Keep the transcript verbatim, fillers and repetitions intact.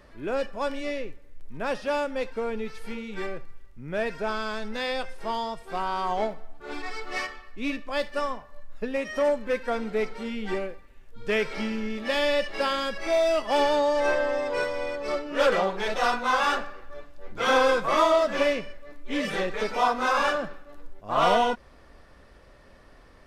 Le premier n'a jamais connu de fille, mais d'un air fanfaron, il prétend les tomber comme des quilles dès qu'il est un peu rond. Le long est à main de Vendée, ils étaient trois mains en